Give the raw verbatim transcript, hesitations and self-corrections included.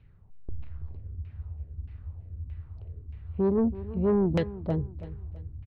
Фильм «Вендетта».